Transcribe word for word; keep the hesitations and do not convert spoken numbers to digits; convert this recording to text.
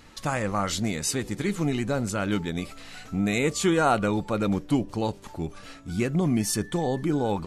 Šta je važnije, Sveti Trifun ili dan zaljubljenih? Neću ja da upadam u tu klopku. Jednom mi se to obilo